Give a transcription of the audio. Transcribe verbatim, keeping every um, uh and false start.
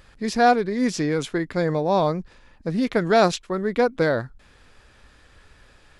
He's had it easy as we came along, and he can rest when we get there."